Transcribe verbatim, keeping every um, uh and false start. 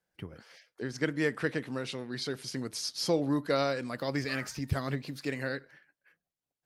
to it. There's going to be a cricket commercial resurfacing with Sol Ruka and like all these N X T talent who keeps getting hurt.